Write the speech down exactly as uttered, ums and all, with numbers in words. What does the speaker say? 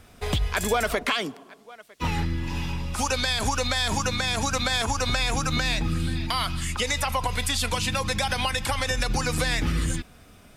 I be one of a kind. Who the man, who the man, who the man, who the man, who the man, who the man? Uh, you need time for competition, cause you know we got the money coming in the bullet van.